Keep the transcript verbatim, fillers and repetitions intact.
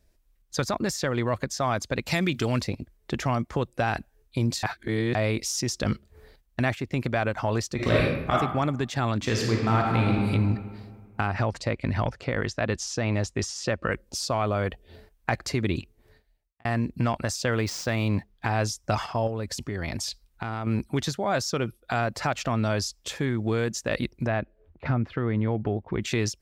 So it's not necessarily rocket science, but it can be daunting to try and put that into a system and actually think about it holistically. I think one of the challenges with marketing in uh, health tech and healthcare is that it's seen as this separate, siloed activity and not necessarily seen as the whole experience, um, which is why I sort of uh, touched on those two words that that come through in your book, which is